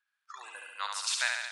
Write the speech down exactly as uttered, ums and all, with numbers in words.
Truly they did not suspect.